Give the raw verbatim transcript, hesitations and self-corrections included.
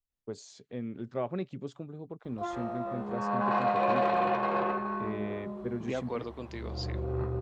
Pues, en el trabajo en equipo es complejo porque no siempre encuentras gente competente, ¿no? Eh, pero yo De siempre acuerdo contigo, sí.